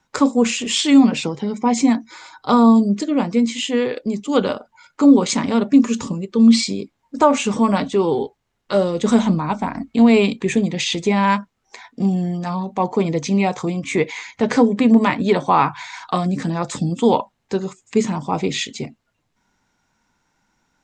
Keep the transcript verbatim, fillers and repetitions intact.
客户试试用的时候，他会发现，嗯，你这个软件其实你做的跟我想要的并不是同一个东西，到时候呢就呃就会很麻烦，因为比如说你的时间啊。嗯，然后包括你的精力要投进去，但客户并不满意的话，呃，你可能要重做，这个非常花费时间。